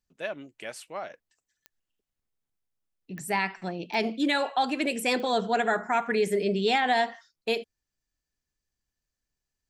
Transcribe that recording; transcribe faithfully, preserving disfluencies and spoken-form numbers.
them, guess what? Exactly. And, you know, I'll give an example of one of our properties in Indiana. It